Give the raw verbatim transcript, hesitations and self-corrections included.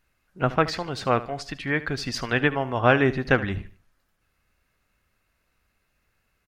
L'infraction ne sera constituée que si son élément moral est établi.